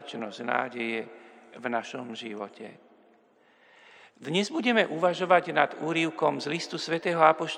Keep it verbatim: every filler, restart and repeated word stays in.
z nádeje v našom živote. Dnes budeme uvažovať nad úryvkom z listu svätého apoštola